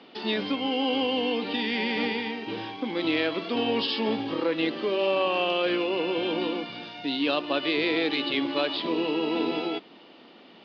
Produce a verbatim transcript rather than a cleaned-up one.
Звуки мне в душу проникают, я поверить им хочу.